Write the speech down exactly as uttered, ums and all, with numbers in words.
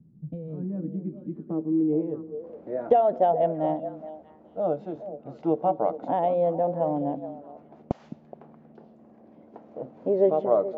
Oh yeah, but you could you could pop them in your hand. Yeah. Don't tell him that. Oh, it's just it's little pop rocks. Uh, yeah, don't tell him that. He's a pop rocks.